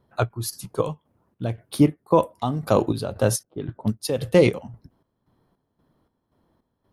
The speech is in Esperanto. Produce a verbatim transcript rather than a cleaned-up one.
akustiko, la kirko ankaŭ uzatas kiel koncertejo.